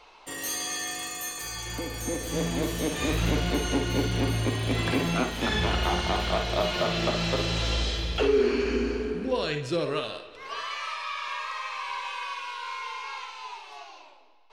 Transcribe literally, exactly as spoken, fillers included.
Blinds are up.